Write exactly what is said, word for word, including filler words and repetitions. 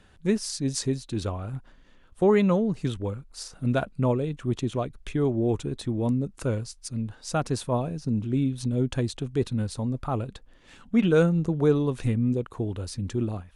This is his desire, for in all his works, and that knowledge which is like pure water to one that thirsts, and satisfies, and leaves no taste of bitterness on the palate, we learn the will of him that called us into life.